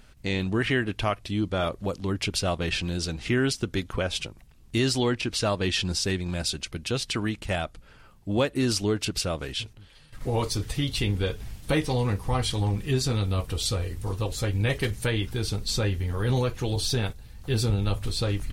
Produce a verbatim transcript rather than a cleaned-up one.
And we're here to talk to you about what Lordship Salvation is. And here's the big question. Is Lordship Salvation a saving message? But just to recap, what is Lordship Salvation? Well, it's a teaching that faith alone in Christ alone isn't enough to save. Or they'll say naked faith isn't saving, or intellectual assent isn't enough to save you.